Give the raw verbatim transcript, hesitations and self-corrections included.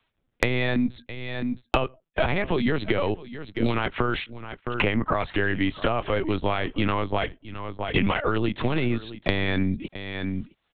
And and uh, a handful of years ago, when I first when I first came across Gary Vee stuff, it was like you know, it was like you know, it was like in my early twenties, and and